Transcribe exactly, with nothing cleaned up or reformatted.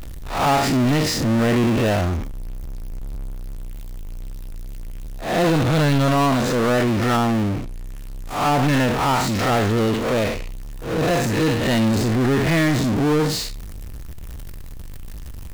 I'm mixed and ready to go. As I'm putting it on, it's already drying. I've been at hot and dries really quick. But that's a good thing, is if you're repairing some boards,